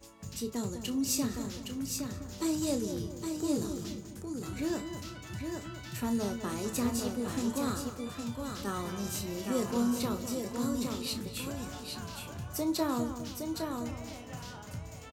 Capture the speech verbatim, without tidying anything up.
既到了中夏，半夜里半夜冷不冷热热，穿了白加基布汉褂，到那些月光照耀的高崖上去，遵照遵照。